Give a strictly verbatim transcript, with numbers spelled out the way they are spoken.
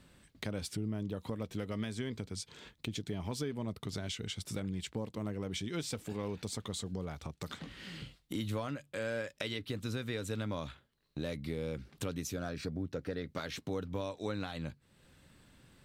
keresztül ment gyakorlatilag a mezőny, tehát ez kicsit ilyen hazai vonatkozású, és ezt az em négy Sporton legalábbis egy összefoglalót a szakaszokból láthattak. Így van. Egyébként az övé azért nem a legtradicionálisabb út a kerékpársportba, online